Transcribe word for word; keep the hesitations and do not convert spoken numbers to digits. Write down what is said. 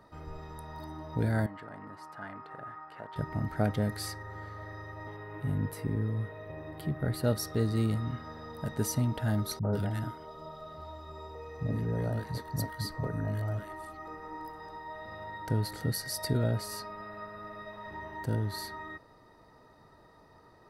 We are enjoying this time to catch up on projects and to keep ourselves busy and at the same time slow down. We realize what's most important in life. Those closest to us, those